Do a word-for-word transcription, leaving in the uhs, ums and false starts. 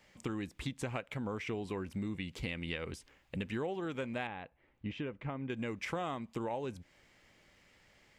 through his Pizza Hut commercials or his movie cameos. And if you're older than that, you should have come to know Trump through all his